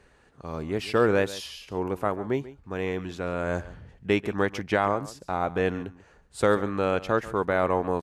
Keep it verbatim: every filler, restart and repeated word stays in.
Uh, yes, sure, that's totally fine with me. My name is uh, Deacon Richard Johns. I've been serving the church for about almost